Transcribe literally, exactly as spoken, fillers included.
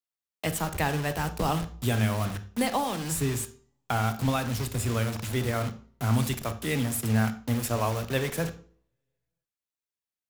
että sä oot käynyt vetää tuolla. Ja ne on. Ne on. Siis äh, kun mä laitin susta silloin joskus videon äh, mun TikTokiin ja siinä niin sä laulat levikset.